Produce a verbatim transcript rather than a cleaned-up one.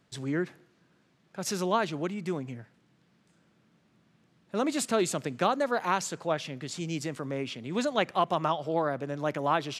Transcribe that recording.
It's weird. God says, Elijah, what are you doing here? And let me just tell you something. God never asks a question because he needs information. He wasn't like up on Mount Horeb and then like Elijah